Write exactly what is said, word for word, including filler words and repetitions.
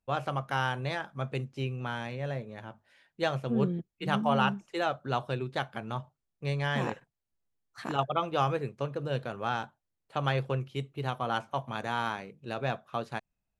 ว่าสมการเนี้ยมันเป็นจริงไหมอะไรอย่างเงี้ยครับอย่างสมอืมมุติพีทาโกรัสที่เราเราเคยรู้จักกันเนาะง่ายๆค่ะเลยค่ะเราก็ต้องย้อนไปถึงต้นกำเนิดก่อนว่าทำไมคนคิดพีทาโกรัสออกมาได้แล้วแบบเขาใช้